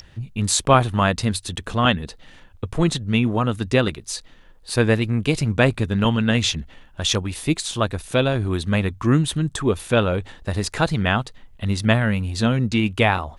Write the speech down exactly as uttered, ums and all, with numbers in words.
in spite of my attempts to decline it, appointed me one of the delegates, so that in getting Baker the nomination I shall be fixed like a fellow who has made a groomsman to a fellow that has cut him out and is marrying his own dear gal.